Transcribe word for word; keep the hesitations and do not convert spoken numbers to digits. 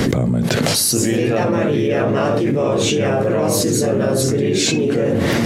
Amen. Sveta Maria, Mati Božja, prosi za nas grešnike,